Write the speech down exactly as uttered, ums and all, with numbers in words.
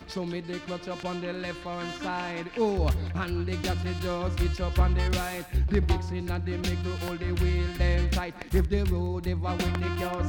So me the clutch up on the left hand side, oh, and the gas it just hitch up on the right. The bricks in and the middle, hold the wheel them tight. If the road ever when the car